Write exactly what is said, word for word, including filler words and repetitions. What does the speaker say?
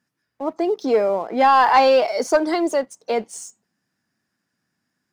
Well, thank you. Yeah, I sometimes it's it's